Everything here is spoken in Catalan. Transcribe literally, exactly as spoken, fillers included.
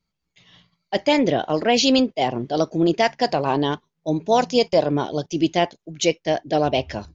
Atendre el règim intern de la comunitat catalana on porti a terme l'activitat objecte de la beca.